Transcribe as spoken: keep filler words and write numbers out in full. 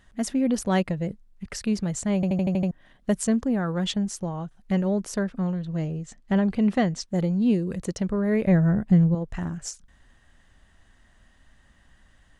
As for your dislike of it, excuse my saying, that's simply our Russian sloth and old serf owner's ways, and I'm convinced that in you it's a temporary error and will pass.